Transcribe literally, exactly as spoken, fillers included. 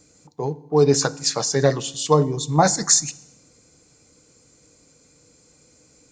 puede satisfacer a los usuarios más exigentes